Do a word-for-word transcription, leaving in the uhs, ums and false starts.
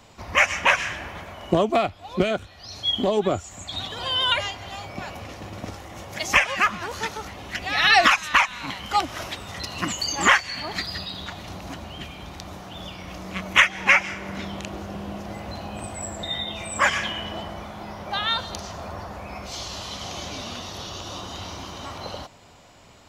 Lopen, weg, lopen. Juist. Kom.